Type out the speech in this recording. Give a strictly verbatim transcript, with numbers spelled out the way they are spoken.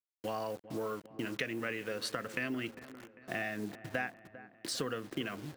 while we're, you know, getting ready to start a family. And that sort of, you know,